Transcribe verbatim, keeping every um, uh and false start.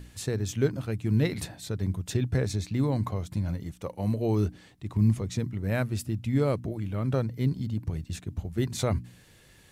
sættes løn regionalt, så den kunne tilpasses leveomkostningerne efter området. Det kunne for eksempel være, hvis det er dyrere at bo i London end i de britiske provinser.